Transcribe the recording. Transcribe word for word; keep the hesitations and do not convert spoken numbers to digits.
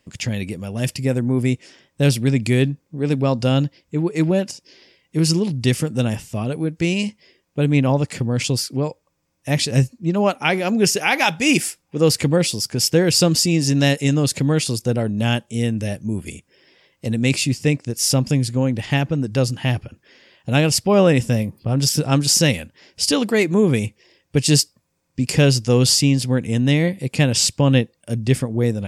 trying to get my life together movie. That was really good, really well done. It it went, it was a little different than I thought it would be, but I mean, all the commercials, well, actually, I, you know what? I, I'm going to say I got beef with those commercials because there are some scenes in that in those commercials that are not in that movie. And it makes you think that something's going to happen that doesn't happen. And I don't got to spoil anything, but I'm just I'm just saying. Still a great movie, but just because those scenes weren't in there, it kind of spun it a different way than